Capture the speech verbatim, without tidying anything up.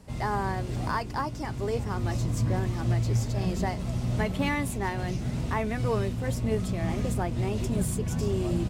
Um, I, I can't believe how much it's grown, how much it's changed. I, my parents and I, when I remember when we first moved here, I think it was like nineteen sixty-two